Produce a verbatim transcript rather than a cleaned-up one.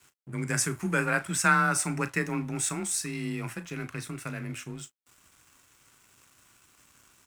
Donc d'un seul coup, bah, voilà, tout ça s'emboîtait dans le bon sens et en fait, j'ai l'impression de faire la même chose.